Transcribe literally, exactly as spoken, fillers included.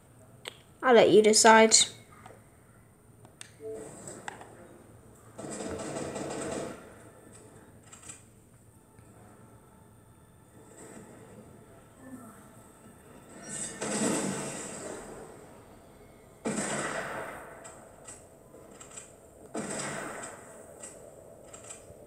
I'll let you decide.